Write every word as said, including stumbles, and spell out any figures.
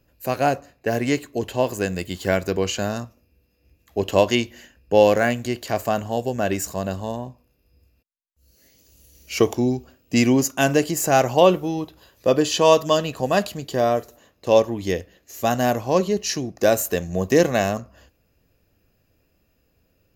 فقط در یک اتاق زندگی کرده باشم؟ اتاقی با رنگ کفنها و مریضخانه ها؟ شکو دیروز اندکی سرحال بود و به شادمانی کمک می کرد تا روی فنرهای چوب دست مدرنم